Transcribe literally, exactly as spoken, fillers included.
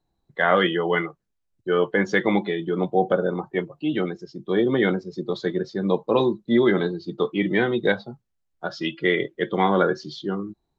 Y yo, bueno, yo pensé como que yo no puedo perder más tiempo aquí, yo necesito irme, yo necesito seguir siendo productivo, yo necesito irme a mi casa, así que he tomado la decisión.